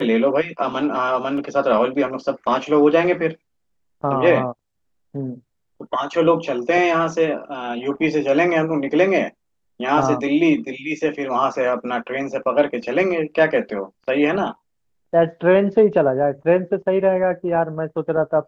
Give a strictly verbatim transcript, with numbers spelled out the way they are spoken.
ले लो भाई, अमन अमन के साथ राहुल भी, हम लोग सब पांच लोग हो जाएंगे फिर। हाँ समझे? हाँ। हम्म। तो पांचों लोग चलते हैं यहाँ से, यूपी से चलेंगे हम लोग, निकलेंगे यहाँ से हाँ दिल्ली, दिल्ली से फिर वहां से अपना ट्रेन से पकड़ के चलेंगे, क्या कहते हो, सही है ना? यार ट्रेन से ही चला जाए, ट्रेन से सही रहेगा कि यार मैं सोच रहा था